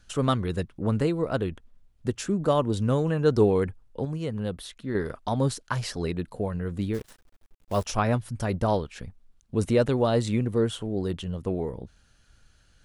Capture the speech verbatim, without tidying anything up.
Remember that when they were uttered, the true God was known and adored only in an obscure, almost isolated corner of the earth, while triumphant idolatry was the otherwise universal religion of the world.